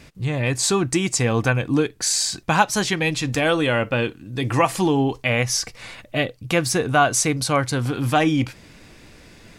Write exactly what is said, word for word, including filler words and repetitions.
Yeah, it's so detailed, and it looks, perhaps as you mentioned earlier about the Gruffalo-esque, it gives it that same sort of vibe.